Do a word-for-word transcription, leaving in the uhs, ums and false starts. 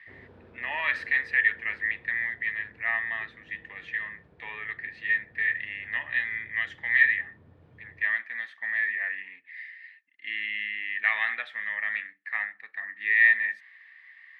No, es que en serio transmite muy bien el drama, su situación, todo lo que siente y no, en- no es comedia, definitivamente no es comedia y, y la banda sonora me encanta también,